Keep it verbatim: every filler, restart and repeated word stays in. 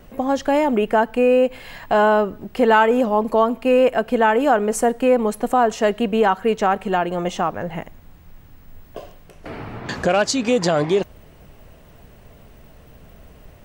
पहुंच गए। अमेरिका के खिलाड़ी, हांगकांग के खिलाड़ी और मिस्र के मुस्तफ़ा अल शर्की भी आखिरी चार खिलाड़ियों में शामिल हैं। कराची के जहांगीर